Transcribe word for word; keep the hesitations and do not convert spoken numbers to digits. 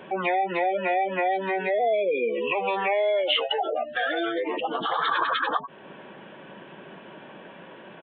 No, no, no, no, no, no, no, no, no.